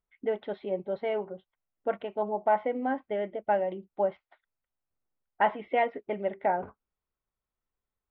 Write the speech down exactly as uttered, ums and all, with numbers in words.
de ochocientos euros, porque como pasen más deben de pagar impuestos. Así sea el, el mercado.